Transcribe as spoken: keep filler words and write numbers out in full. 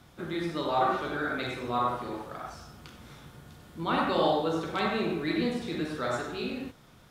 Produces a lot of sugar and makes a lot of fuel for us. My goal was to find the ingredients to this recipe